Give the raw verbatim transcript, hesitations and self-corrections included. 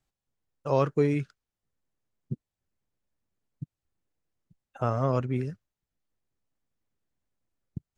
और कोई? हाँ और भी है।